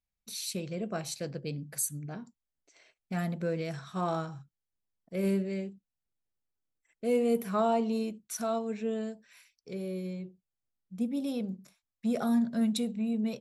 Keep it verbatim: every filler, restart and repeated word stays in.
şeyleri başladı benim kısımda. Yani böyle ha, evet, evet, hali, tavrı, e, ne bileyim, bir an önce büyüme